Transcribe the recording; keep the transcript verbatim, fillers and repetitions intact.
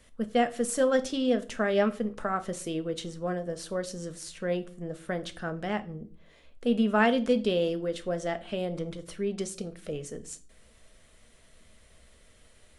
With that facility of triumphant prophecy, which is one of the sources of strength in the French combatant, they divided the day which was at hand into three distinct phases.